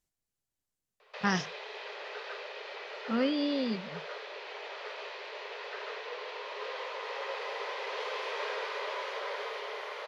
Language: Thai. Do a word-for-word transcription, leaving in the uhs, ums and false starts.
ค่ะเฮ้ย